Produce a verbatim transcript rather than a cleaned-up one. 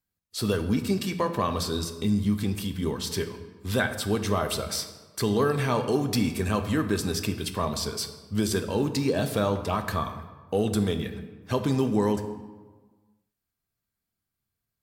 so that we can keep our promises and you can keep yours too. That's what drives us. To learn how O D can help your business keep its promises, visit O D F L dot com. Old Dominion, helping the world